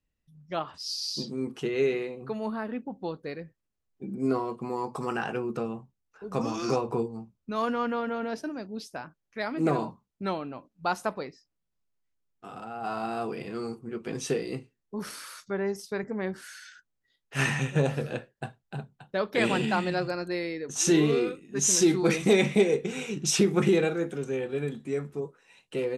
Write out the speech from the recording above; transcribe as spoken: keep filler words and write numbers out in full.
Gosh. ¿Qué? Como Harry Potter. No, como, como Naruto, como Goku. No, no, no, no, no, eso no me gusta. Créame que no. No. No, no, basta pues. Ah, bueno, yo pensé. Uf, pero espera que me... uf. Tengo que aguantarme las ganas de, de, uh, Sí, de que me sí, sube. pues, si pudiera retroceder en el tiempo, ¿qué